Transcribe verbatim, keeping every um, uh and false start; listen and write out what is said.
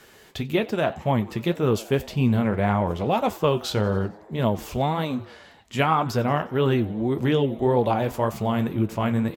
To get to that point, to get to those fifteen hundred hours, a lot of folks are, you know, flying jobs that aren't really w- real world I F R flying that you would find in the